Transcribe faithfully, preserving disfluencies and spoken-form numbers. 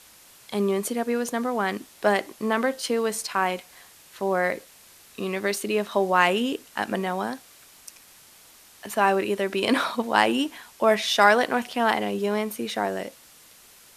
and U N C W was number one, but number two was tied for University of Hawaii at Manoa. So I would either be in Hawaii or Charlotte, North Carolina, U N C Charlotte.